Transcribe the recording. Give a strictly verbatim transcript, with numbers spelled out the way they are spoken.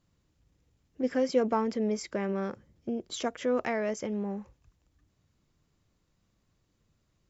Because you're bound to miss grammar, structural errors and more.